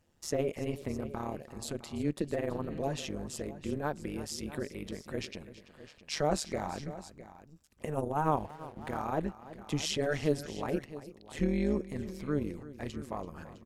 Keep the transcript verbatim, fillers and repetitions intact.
say anything about it. And so to you today, I want to bless you and say, do not be a secret agent Christian. Trust God and allow God to share his light to you and through you as you follow him.